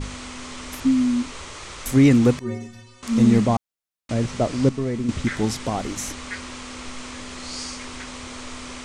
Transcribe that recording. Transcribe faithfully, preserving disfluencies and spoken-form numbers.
be free and liberated mm. in your body. Right? It's about liberating people's bodies.